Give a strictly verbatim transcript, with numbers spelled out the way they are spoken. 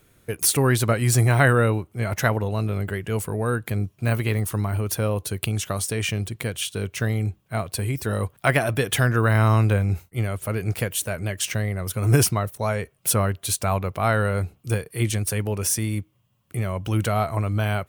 stories about using Aira. You know, I traveled to London a great deal for work, and navigating from my hotel to King's Cross Station to catch the train out to Heathrow, I got a bit turned around, and you know, if I didn't catch that next train, I was going to miss my flight. So I just dialed up Aira. The agent's able to see, you know, a blue dot on a map